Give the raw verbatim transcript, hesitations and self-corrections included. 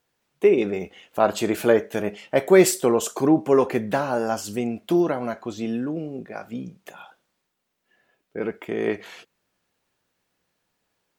deve farci riflettere. È questo lo scrupolo che dà alla sventura una così lunga vita. Perché